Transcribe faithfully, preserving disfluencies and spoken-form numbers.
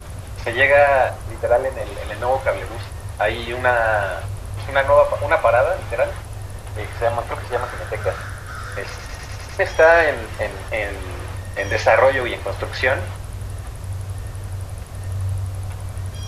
se llega literal en el, en el nuevo cablebús. Hay una, una nueva una parada literal eh, que se llama, creo que se llama Cineteca. Es, está en, en, en, en desarrollo y en construcción.